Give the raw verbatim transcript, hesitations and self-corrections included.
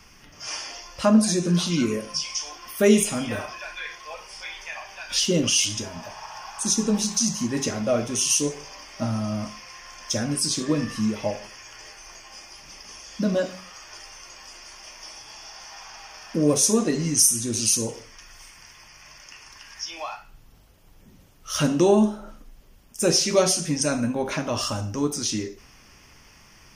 他们这些东西也非常的现实讲的，这些东西具体的讲到就是说，呃，讲的这些问题以后，那么我说的意思就是说，很多在西瓜视频上能够看到很多这些